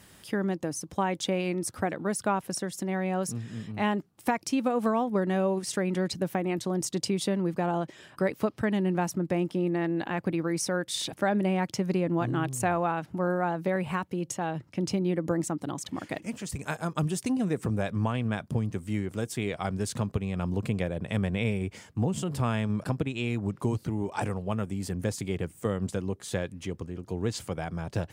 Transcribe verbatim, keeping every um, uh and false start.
procurement, those supply chains, credit risk officer scenarios. Mm-hmm. And Factiva overall, we're no stranger to the financial institution. We've got a great footprint in investment banking and equity research for M and A activity and whatnot. Mm. So uh, we're uh, very happy to continue to bring something else to market. Interesting. I, I'm just thinking of it from that mind map point of view. If let's say I'm this company and I'm looking at an M and A, most of the time company A would go through, I don't know, one of these investigative firms that looks at geopolitical risk for that matter.